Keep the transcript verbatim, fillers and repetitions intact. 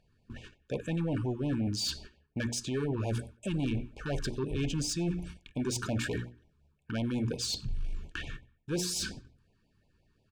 that anyone who wins next year will have any practical agency in this country. And I mean this. This